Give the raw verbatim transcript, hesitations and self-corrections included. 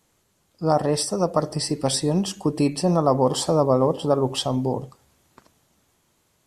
La resta de participacions cotitzen a la Borsa de Valors de Luxemburg.